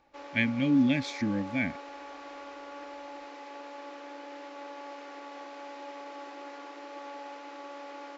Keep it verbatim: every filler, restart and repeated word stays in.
I am no less sure of that.